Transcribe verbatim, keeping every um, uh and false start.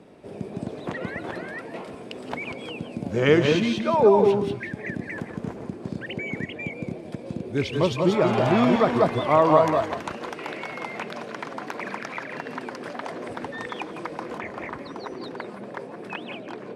There she goes. This must be a new record. All right.